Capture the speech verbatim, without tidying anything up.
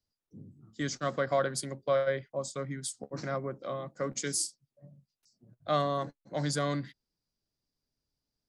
he was trying to play hard every single play. Also, he was working out with uh, coaches um, on his own.